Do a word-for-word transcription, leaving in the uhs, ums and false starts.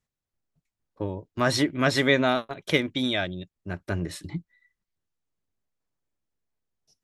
こう、まじ、真面目な検品屋になったんですね。